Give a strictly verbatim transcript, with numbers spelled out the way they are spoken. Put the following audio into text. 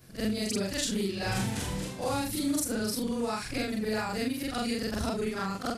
تنمية وتشغيل. وفي مصر صدور أحكام بالإعدام في قضية التخابر مع قتل